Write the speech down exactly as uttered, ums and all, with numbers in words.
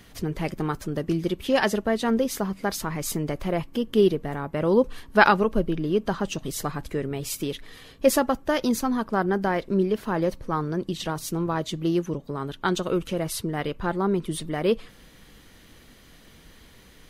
Təqdimatında bildirib ki, Azərbaycanda islahatlar sahəsində tərəqqi qeyri-bərabər olub və Avropa Birliyi daha çox islahat görmək istəyir. Hesabatda insan haqlarına dair milli fəaliyyət planının icrasının vacibliyi vurğulanır. Ancaq ölkə rəsmiləri, parlament üzvləri